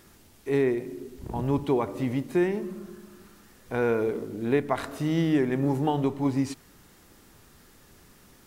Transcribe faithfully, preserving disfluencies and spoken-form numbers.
Et en auto-activité, euh, les partis, les mouvements d'opposition